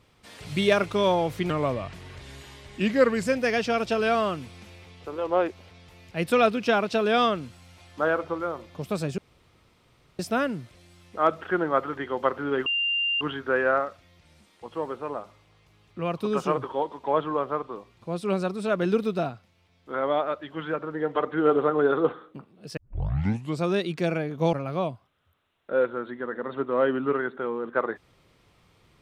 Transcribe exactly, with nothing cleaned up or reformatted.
biharko finala da. Iker Vicente, gaixo Arratsaldeon. Arratsaldeon, bai. Aitzola Atutxa, Arratsaldeon. Bai, Arratsaldeon. Kosta zaizu. Estan? Atrenengo Atletiko partidu da ikusita ja, otsoa bezala. Lo hartu duzu? Kobasuloan sartu. Kobasuloan sartu zera, beldurtuta? Ba, ikusi Atletiken partidu da esango jazu. Beldurtu zaude Iker gorrelako? Ez, ez, Ikerrek errespetu bai, bildurrek ez tegu elkarri.